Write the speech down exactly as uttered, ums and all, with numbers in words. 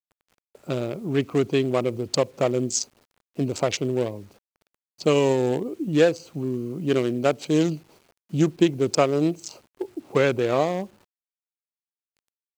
uh, recruiting one of the top talents in the fashion world. So yes, we, you know, in that field, you pick the talents where they are,